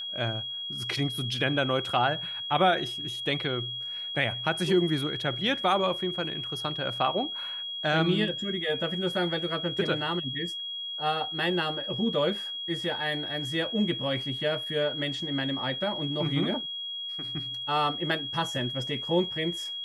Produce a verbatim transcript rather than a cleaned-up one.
Äh, das klingt so genderneutral. Aber ich, ich denke, naja, hat sich irgendwie so etabliert, war aber auf jeden Fall eine interessante Erfahrung. Bei ähm, mir, Entschuldige, darf ich nur sagen, weil du gerade beim bitte. Thema Namen bist. Uh, mein Name Rudolf ist ja ein, ein sehr ungebräuchlicher für Menschen in meinem Alter und noch mhm. jünger. um, ich meine, passend, was der Kronprinz